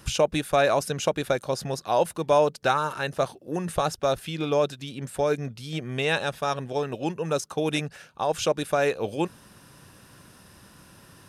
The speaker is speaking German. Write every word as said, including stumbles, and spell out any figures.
Shopify, aus dem Shopify-Kosmos aufgebaut. Da einfach unfassbar viele Leute, die ihm folgen, die mehr erfahren wollen rund um das Coding auf Shopify, rund